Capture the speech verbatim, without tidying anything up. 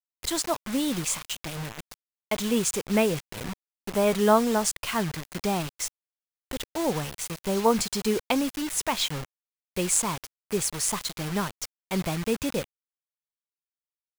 It was not really Saturday night. At least it may have been, for they had long lost count of the days. But always, if they wanted to do anything special, they said this was Saturday night, and then they did it.